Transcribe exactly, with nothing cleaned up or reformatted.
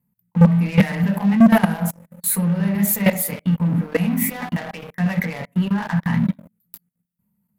Como actividades recomendadas, solo debe hacerse y con prudencia la pesca recreativa a caña.